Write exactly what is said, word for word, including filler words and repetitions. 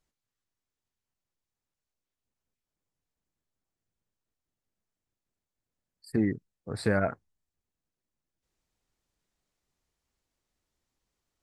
Sí, o sea,